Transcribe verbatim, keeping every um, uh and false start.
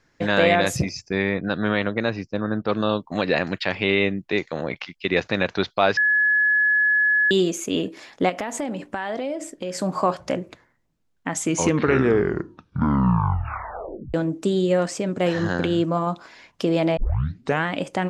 Y nada, y Esperas. naciste, na- me imagino que naciste en un entorno como ya de mucha gente, como de que querías tener tu espacio. Y sí, la casa de mis padres es un hostel. Así Ok. siempre le... un tío, siempre hay un primo que viene. ¿tá? Están